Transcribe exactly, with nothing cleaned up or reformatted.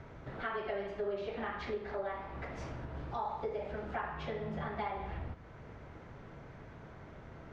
have it go into the wish, you can actually collect off the different fractions and then